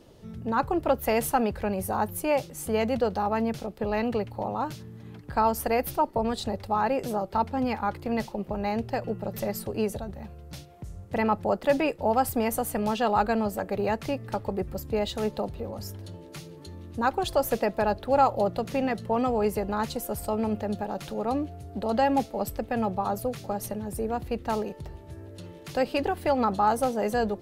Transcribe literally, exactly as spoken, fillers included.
Nakon procesa mikronizacije slijedi dodavanje propilen glikola kao sredstva pomoćne tvari za otapanje aktivne komponente u procesu izrade. Prema potrebi ova smjesa se može lagano zagrijati kako bi pospješili topljivost. Nakon što se temperatura otopine ponovo izjednači sa sobnom temperaturom, dodajemo postepeno bazu koja se naziva fitalit. To je hidrofilna baza za izradu